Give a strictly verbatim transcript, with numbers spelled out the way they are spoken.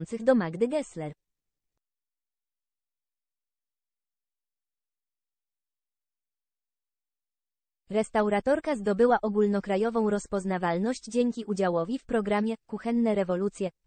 do Magdy Gessler. Restauratorka zdobyła ogólnokrajową rozpoznawalność dzięki udziałowi w programie Kuchenne rewolucje